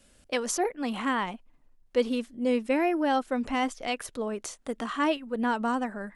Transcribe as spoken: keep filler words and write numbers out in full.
It was certainly high, but he knew very well from past exploits that the height would not bother her.